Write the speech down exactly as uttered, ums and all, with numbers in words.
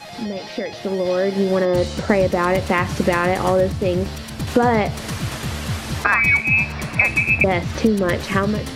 make sure it's the Lord. You want to pray about it, fast about it, all those things. But that's too much. How much